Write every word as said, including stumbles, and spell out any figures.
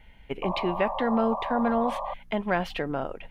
into vector mode terminals and raster mode.